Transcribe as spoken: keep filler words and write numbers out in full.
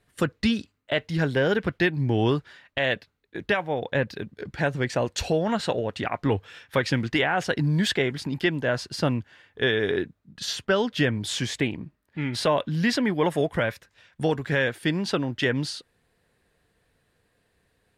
fordi at de har lavet det på den måde, at der hvor at Path of Exile tårner sig over Diablo, for eksempel, det er altså en nyskabelsen igennem deres sådan øh, spell gem system. Mm. Så ligesom i World of Warcraft, hvor du kan finde sådan nogle gems,